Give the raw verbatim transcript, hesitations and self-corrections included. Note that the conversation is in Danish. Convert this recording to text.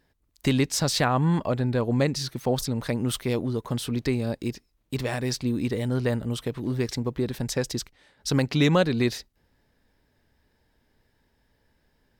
det lidt tager charmen og den der romantiske forestilling omkring, nu skal jeg ud og konsolidere et, et hverdagsliv i et andet land, og nu skal jeg på udveksling, hvor bliver det fantastisk. Så man glemmer det lidt.